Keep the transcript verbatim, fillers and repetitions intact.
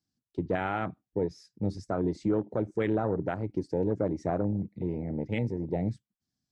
que ya pues, nos estableció cuál fue el abordaje que ustedes les realizaron en emergencias y ya en